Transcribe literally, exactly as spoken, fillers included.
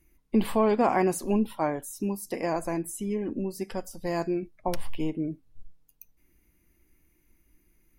Infolge eines Unfalls musste er sein Ziel, Musiker zu werden, aufgeben.